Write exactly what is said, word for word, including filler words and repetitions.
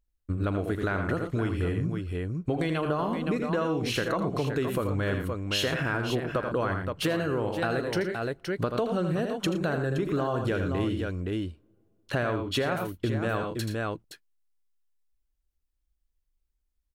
là một việc làm rất nguy hiểm. Một ngày nào đó, biết đâu sẽ có một công ty phần mềm sẽ hạ gục tập đoàn General Electric, và tốt hơn hết, chúng ta nên biết lo dần đi. Theo Jeff Immelt.